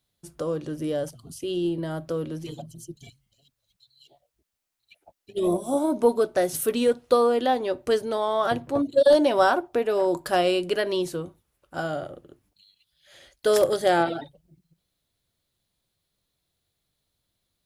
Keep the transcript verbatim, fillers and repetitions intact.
todos los días cocina, todos los días necesita. No, Bogotá es frío todo el año, pues no al punto de nevar, pero cae granizo. Ah, todo, o sea,